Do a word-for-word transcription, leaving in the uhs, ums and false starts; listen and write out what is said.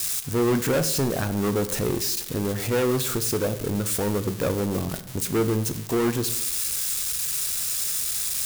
They were dressed in admirable taste, and their hair was twisted up in the form of a double knot, with ribbons of gorgeous